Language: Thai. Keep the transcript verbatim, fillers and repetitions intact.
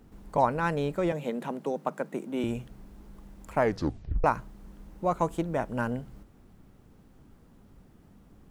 ก่อนหน้านี้ก็ยังเห็นทำตัวปกติดีใครจุดล่ะว่าเขาคิดแบบนั้น